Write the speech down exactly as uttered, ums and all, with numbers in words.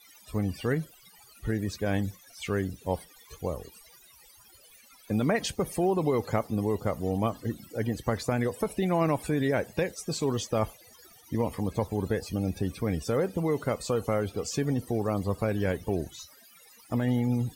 twenty-three. Previous game, three off twelve. In the match before the World Cup and the World Cup warm-up against Pakistan, he got fifty-nine off thirty-eight. That's the sort of stuff you want from a top-order batsman in T twenty. So at the World Cup so far, he's got seventy-four runs off eighty-eight balls. I mean,